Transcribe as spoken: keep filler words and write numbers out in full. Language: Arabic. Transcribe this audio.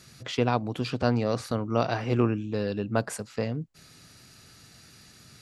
مش يلعب مطوشة تانية أصلا، ولا أهله لل- للمكسب، فاهم؟